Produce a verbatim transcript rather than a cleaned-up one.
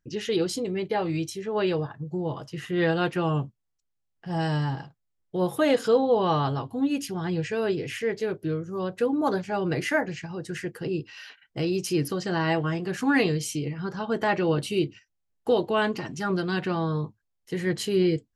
就是游戏里面钓鱼，其实我也玩过，就是那种，呃，我会和我老公一起玩，有时候也是，就是比如说周末的时候没事儿的时候，就是可以，呃，一起坐下来玩一个双人游戏，然后他会带着我去过关斩将的那种，就是去。